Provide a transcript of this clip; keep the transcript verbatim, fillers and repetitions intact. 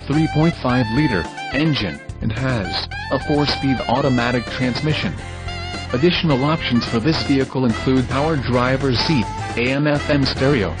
three point five liter engine, and has a four-speed automatic transmission. Additional options for this vehicle include power driver's seat, A M F M stereo,